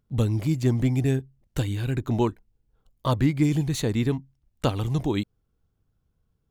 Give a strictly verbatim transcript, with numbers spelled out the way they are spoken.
Bungee ജംപിങ്ങിന് തയ്യാറെടുക്കുമ്പോൾ അബിഗെയിലിന്റെ ശരീരം തളർന്നുപോയി.